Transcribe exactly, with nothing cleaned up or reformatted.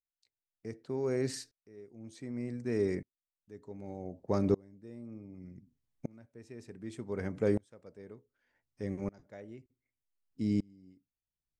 Esto es eh, un símil de, de como cuando venden una especie de servicio, por ejemplo, hay un zapatero en una calle